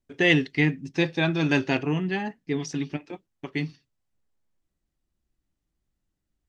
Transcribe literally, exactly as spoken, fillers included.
Hotel, que estoy esperando el Deltarune ya, que va a salir pronto, por fin.